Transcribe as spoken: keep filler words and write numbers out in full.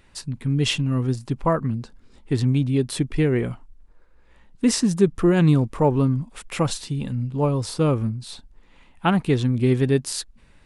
and commissioner of his department, his immediate superior. This is the perennial problem of trusty and loyal servants. Anarchism gave it its